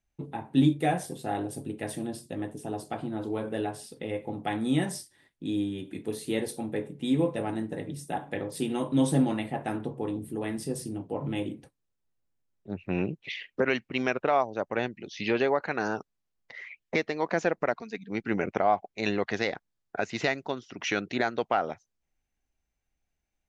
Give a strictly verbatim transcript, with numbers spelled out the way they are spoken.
aplicas, o sea, las aplicaciones, te metes a las páginas web de las eh, compañías y, y pues si eres competitivo te van a entrevistar, pero sí, no, no se maneja tanto por influencia, sino por mérito. Ujú. Pero el primer trabajo, o sea, por ejemplo, si yo llego a Canadá, ¿qué tengo que hacer para conseguir mi primer trabajo? En lo que sea, así sea en construcción tirando palas.